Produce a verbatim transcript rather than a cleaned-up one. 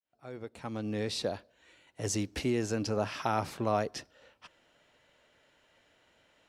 overcome inertia as he peers into the half light.